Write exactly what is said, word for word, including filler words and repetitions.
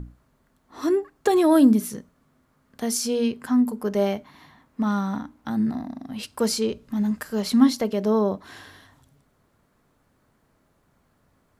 本当に多いんです。私韓国でまああの引っ越し、まあ、何回かしましたけど、